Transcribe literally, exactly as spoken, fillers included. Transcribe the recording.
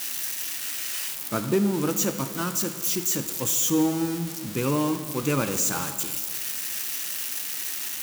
Pak by mu v roce patnáct set třicet osm bylo po devadesáti.